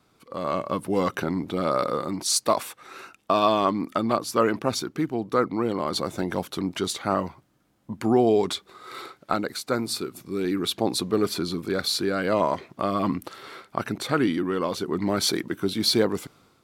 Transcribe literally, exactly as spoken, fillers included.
uh, of work and uh, and stuff, um, and that's very impressive. People don't realise, I think, often just how broad and extensive the responsibilities of the F C A are. Um, I can tell you, you realise it with my seat because you see everything